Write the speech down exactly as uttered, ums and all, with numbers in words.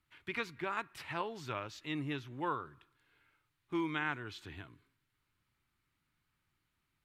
Because God tells us in his word who matters to him.